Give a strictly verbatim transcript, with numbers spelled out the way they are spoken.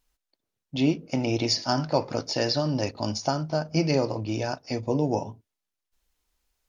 Ĝi eniris ankaŭ procezon de konstanta ideologia evoluo.